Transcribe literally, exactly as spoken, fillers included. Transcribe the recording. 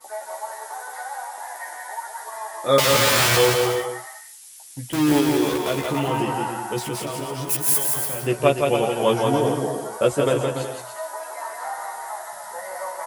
Euh, plutôt avec commandé. Parce que ça des pâtes pendant trois jours, là ça va être